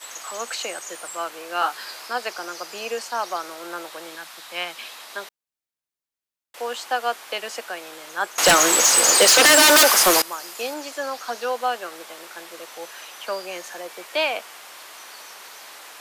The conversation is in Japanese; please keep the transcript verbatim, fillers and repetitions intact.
科学者やってたバービーがなぜかなんかビールサーバーの女の子になってて、なんかこう従ってる世界に、ね、なっちゃうんですよ。でそれがなんかその、まあ、現実の過剰バージョンみたいな感じでこう表現されてて。